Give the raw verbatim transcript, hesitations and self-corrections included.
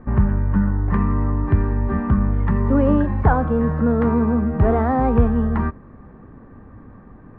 Sweet talking smooth, but I ain't